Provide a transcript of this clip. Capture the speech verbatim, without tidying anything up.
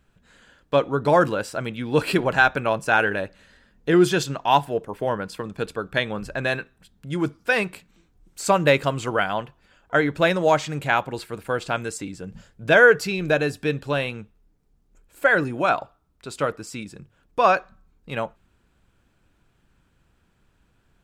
But regardless, I mean, you look at what happened on Saturday. It was just an awful performance from the Pittsburgh Penguins. And then you would think Sunday comes around. All right, you're playing the Washington Capitals for the first time this season. They're a team that has been playing fairly well to start the season. But, you know,